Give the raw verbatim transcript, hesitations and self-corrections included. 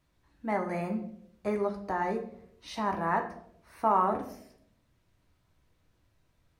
melyn, aelodau, siarad, ffordd.